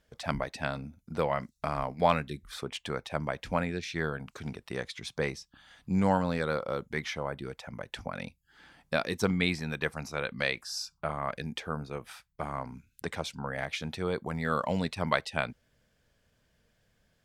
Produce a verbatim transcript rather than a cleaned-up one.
a ten by ten, though I uh, wanted to switch to a ten by twenty this year and couldn't get the extra space. Normally at a, a big show, I do a ten by twenty. Yeah, it's amazing the difference that it makes uh, in terms of um, the customer reaction to it when you're only ten by ten.